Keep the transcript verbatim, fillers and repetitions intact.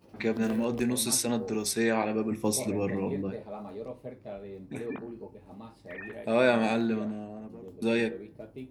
يا ابني انا مقضي نص السنه الدراسيه على باب الفصل بره والله. correspondientes a la mayor oferta de empleo público que jamás se hubiera اه hecho يا معلم، انا انا برضه desde mi punto de زيك. vista.